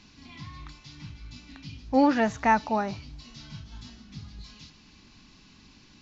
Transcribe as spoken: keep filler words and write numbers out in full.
Ужас какой!